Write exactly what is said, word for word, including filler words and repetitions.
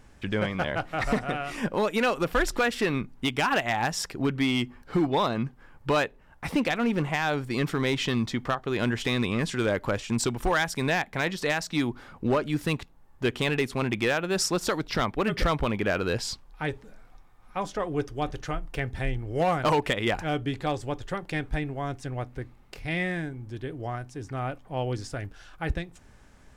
you're doing there. Well, you know, the first question you got to ask would be who won, but I think I don't even have the information to properly understand the answer to that question. So before asking that, can I just ask you what you think the candidates wanted to get out of this? Let's start with Trump. What did okay. Trump want to get out of this? I th- I'll start with what the Trump campaign wants. Oh, okay, yeah. Uh, because what the Trump campaign wants and what the candidate wants is not always the same. I think